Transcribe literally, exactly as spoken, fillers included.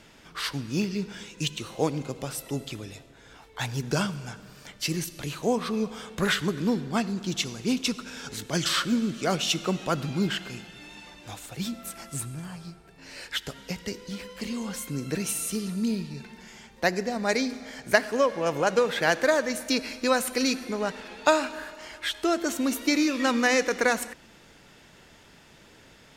Шумели и тихонько постукивали. А недавно через прихожую прошмыгнул маленький человечек с большим ящиком под мышкой. Но Фриц знает, что это их крестный Дроссельмейер. Тогда Мари захлопала в ладоши от радости и воскликнула: «Ах, что-то смастерил нам на этот раз